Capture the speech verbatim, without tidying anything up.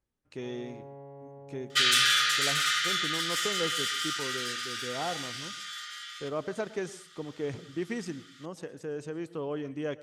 que, que, que, que la gente no, no tenga este tipo de, de, de armas, ¿no? Pero a pesar que es como que difícil, ¿no? Se, se, se ha visto hoy en día